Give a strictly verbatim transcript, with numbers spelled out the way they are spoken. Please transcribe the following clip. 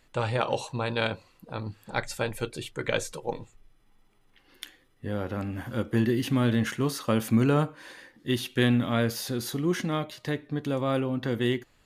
Daher auch meine ähm, Akt zweiundvierzig Begeisterung. Ja, dann äh, bilde ich mal den Schluss. Ralf Müller. Ich bin als Solution Architect mittlerweile unterwegs.